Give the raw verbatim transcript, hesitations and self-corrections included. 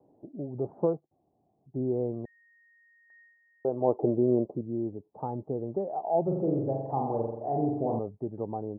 The first being more convenient to use, it's time saving, all the things that come with any form of digital money